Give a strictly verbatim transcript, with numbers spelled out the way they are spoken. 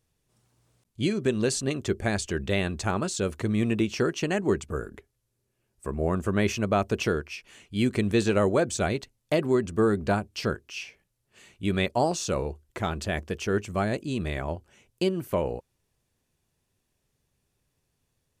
You've been listening to Pastor Dan Thomas of Community Church in Edwardsburg. For more information about the church, you can visit our website, edwardsburg dot church. You may also contact the church via email, info